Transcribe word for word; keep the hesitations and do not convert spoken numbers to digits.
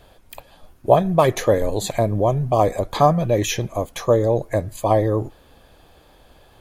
One by trails and one by a combination of trail and fire.